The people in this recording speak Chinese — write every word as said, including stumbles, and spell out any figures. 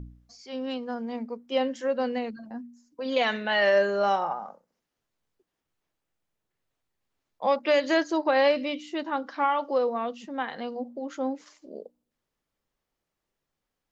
幸运的那个编织的那个我也没了。哦，对，这次回 A B 去趟卡尔鬼，我要去买那个护身符。